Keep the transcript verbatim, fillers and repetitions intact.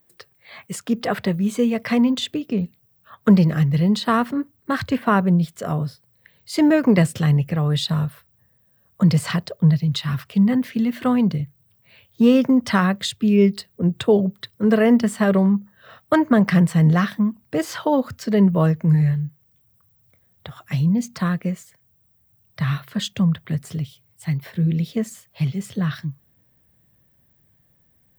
Es gibt auf der Wiese ja keinen Spiegel. Und den anderen Schafen macht die Farbe nichts aus. Sie mögen das kleine graue Schaf. Und es hat unter den Schafkindern viele Freunde. Jeden Tag spielt und tobt und rennt es herum und man kann sein Lachen bis hoch zu den Wolken hören. Doch eines Tages, da verstummt plötzlich sein fröhliches, helles Lachen.